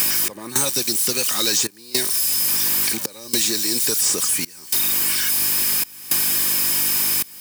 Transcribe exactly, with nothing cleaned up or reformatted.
طبعا هذا بينطبق على جميع البرامج اللي انت تثق فيها.